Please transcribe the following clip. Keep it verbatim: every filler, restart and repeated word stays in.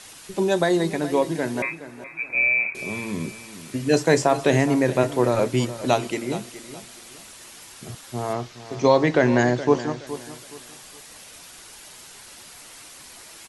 तुमने भाई वही कहना जॉब ही करना है। बिजनेस का हिसाब तो है नहीं मेरे पास थोड़ा अभी फिलहाल के लिए। हाँ, जॉब ही करना है सोच रहा हूँ।